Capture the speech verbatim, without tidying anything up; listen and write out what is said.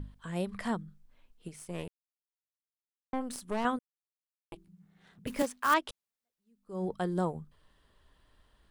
I am come, he said, arms round me, because I can't let you go alone.